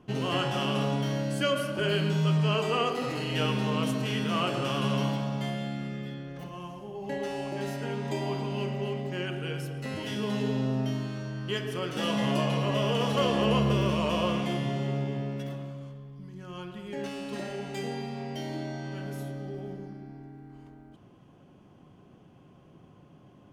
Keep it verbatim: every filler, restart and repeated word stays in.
Se ostenta cada día más tirana. Aún es el color con que respiro y exhalando mi aliento es un